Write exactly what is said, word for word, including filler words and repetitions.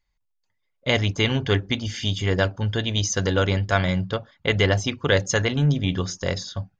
È ritenuto il più difficile dal punto di vista dell'orientamento e della sicurezza dell'individuo stesso.